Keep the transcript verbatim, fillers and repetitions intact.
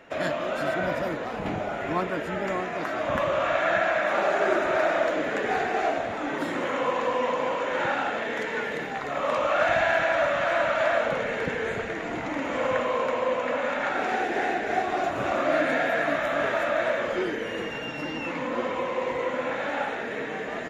Aguanta, chingada, aguanta.